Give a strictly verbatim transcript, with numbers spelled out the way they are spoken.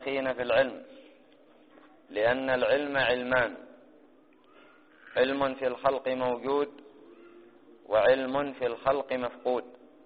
حين في العلم، لأن العلم علمان: علم في الخلق موجود، وعلم في الخلق مفقود.